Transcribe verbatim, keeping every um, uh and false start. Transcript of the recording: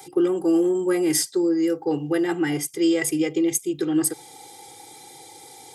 currículum con un buen estudio, con buenas maestrías y ya tienes título, no sé